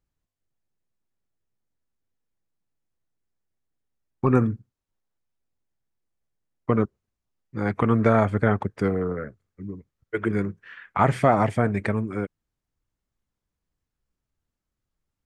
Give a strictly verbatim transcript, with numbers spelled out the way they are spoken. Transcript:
كونان. كونان. آه، كونان ده على فكرة أنا كنت آه، بحبه جدا. عارفة عارفة إن كانون